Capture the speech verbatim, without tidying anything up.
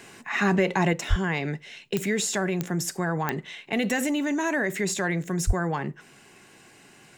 habit at a time if you're starting from square one. And it doesn't even matter if you're starting from square one.